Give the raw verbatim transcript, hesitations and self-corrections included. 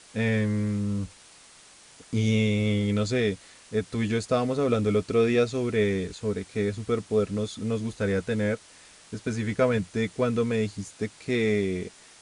Em, y no sé, eh, tú y yo estábamos hablando el otro día sobre, sobre qué superpoder nos, nos gustaría tener, específicamente cuando me dijiste que